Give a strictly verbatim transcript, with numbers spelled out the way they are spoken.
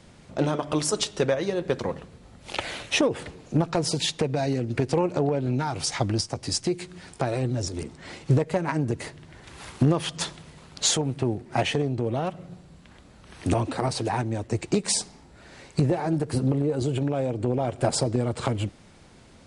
انها ما قلصتش التبعيه للبترول. شوف، ما قلصتش التبعيه للبترول. اولا نعرف صحاب لي ستاتيستيك طالعين نازلين. اذا كان عندك نفط سمته عشرين دولار دونك راس العام يعطيك اكس. اذا عندك زوج ملاير دولار تاع صادرات خارج